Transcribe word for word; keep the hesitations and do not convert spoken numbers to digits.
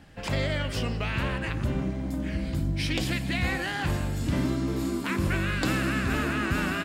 Tell somebody. She said, Daddy.